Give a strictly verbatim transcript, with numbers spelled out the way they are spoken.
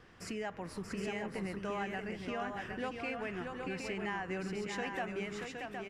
por sus clientes de toda la región, lo que, bueno, que llena de orgullo y también